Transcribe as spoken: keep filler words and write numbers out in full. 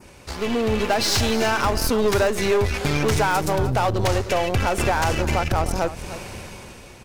Do mundo, da China ao sul do Brasil, usavam o tal do moletom rasgado com a calça rasgada.